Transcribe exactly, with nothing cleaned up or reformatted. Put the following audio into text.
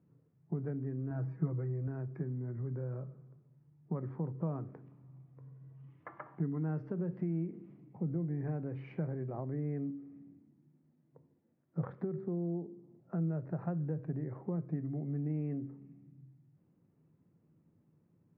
هدى للناس وبينات من الهدى والفرقان. بمناسبة قدوم هذا الشهر العظيم اخترت أن أتحدث لإخواتي المؤمنين